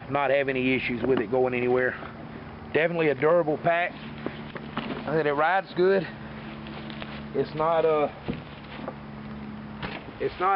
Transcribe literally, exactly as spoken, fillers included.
not have any issues with it going anywhere. Definitely a durable pack. I think it rides good. It's not uh it's not